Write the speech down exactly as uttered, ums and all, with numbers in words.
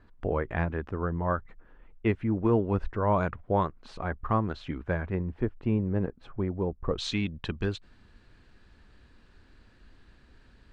Boy added the remark, "If you will withdraw at once, I promise you that in fifteen minutes we will proceed to business."